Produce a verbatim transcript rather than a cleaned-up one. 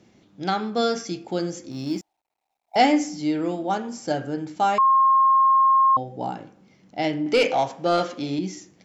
Number sequence is S zero one seven five four Y and date of birth is